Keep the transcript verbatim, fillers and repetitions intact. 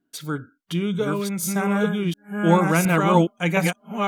Verdugo in center, or Renero, I guess.